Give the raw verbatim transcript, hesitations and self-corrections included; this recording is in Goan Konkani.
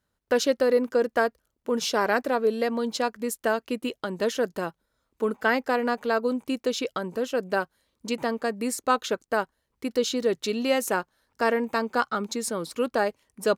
तशे तरेन करतात पूण शारांत राविल्ले मनशाक दिसता की ती अंधश्रद्धा पूण कांय कारणांक लागून ती तशी अंधश्रद्धा जी तांकां दिसपाक शकता ती तशी रचिल्ली आसा कारण तांकां आमची संस्कृताय जप